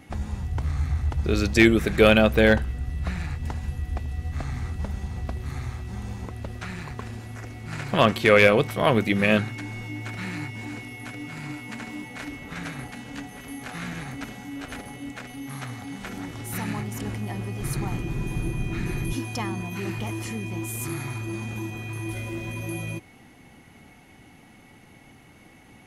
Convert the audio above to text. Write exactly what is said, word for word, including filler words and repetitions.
There's a dude with a gun out there. Come on, Kyoya, what's wrong with you, man? Someone is looking over this way. Keep down and we'll get through this.